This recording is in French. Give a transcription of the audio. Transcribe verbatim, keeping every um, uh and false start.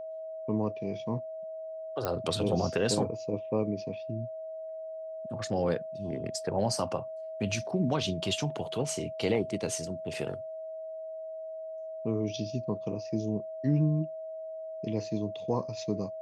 Vraiment intéressant. Ça va passer un Sa, moment intéressant. sa, sa femme et sa fille. Franchement, ouais, et c'était vraiment sympa. Mais du coup, moi, j'ai une question pour toi, c'est quelle a été ta saison préférée? Euh, j'hésite entre la saison un et la saison trois à Soda.